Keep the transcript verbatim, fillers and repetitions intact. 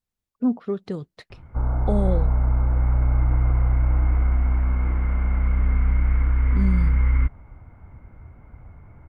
그럼 그럴 때 어떡해? 어. 음.